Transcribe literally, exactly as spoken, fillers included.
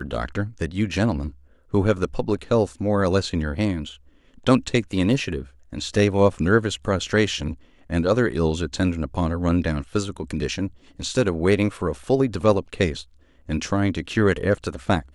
Doctor, that you gentlemen, who have the public health more or less in your hands, don't take the initiative and stave off nervous prostration and other ills attendant upon a run-down physical condition instead of waiting for a fully developed case and trying to cure it after the fact.